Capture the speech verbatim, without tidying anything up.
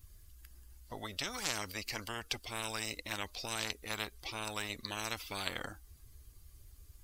But we do have the convert to poly and apply edit poly modifier.